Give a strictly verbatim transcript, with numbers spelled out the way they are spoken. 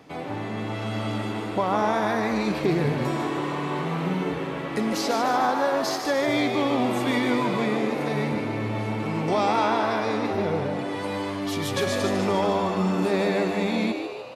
Why here, inside a stable filled with hate? And why her? She's just an ordinary